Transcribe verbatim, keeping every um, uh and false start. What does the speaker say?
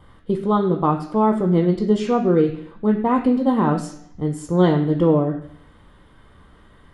He flung the box far from him into the shrubbery, went back into the house, and slammed the door.